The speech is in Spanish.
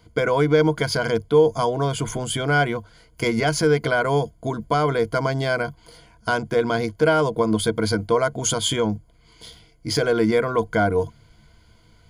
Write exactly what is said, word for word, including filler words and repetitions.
pero hoy vemos que se arrestó a uno de sus funcionarios que ya se declaró culpable esta mañana ante el magistrado cuando se presentó la acusación y se le leyeron los cargos.